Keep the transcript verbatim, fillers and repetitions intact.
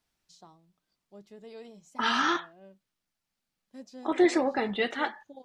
伤，我觉得有点吓啊。人。他真的哦，但是我就是感觉他破